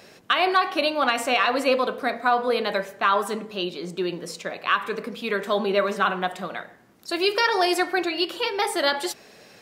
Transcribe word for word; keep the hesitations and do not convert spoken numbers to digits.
I am not kidding when I say I was able to print probably another thousand pages doing this trick after the computer told me there was not enough toner. So if you've got a laser printer, you can't mess it up. Just